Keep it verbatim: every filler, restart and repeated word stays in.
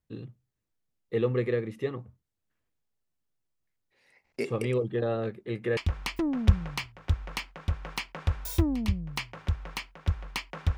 El, el hombre que era cristiano, su Eh, amigo, el que era, el que era